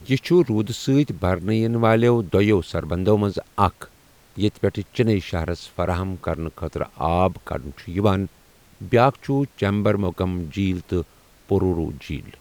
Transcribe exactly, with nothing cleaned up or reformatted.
یہِ چھُ روٗدٕ سۭتۍ بَرنہٕ یِنہٕ والٮ۪و دۄیو سربندو منٛزٕ اکھ ییٚتہِ پٮ۪ٹھٕ چنئی شہرَس فراہم کرنہٕ خٲطرٕ آب کڑنہٕ چھُ یِوان، بیٛاکھ چھُ چیمبرمبکم جھیل تہٕ پورورو جھیل۔